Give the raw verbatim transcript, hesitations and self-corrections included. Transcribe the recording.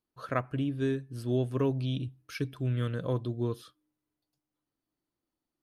Chrapliwy, złowrogi, przytłumiony odgłos.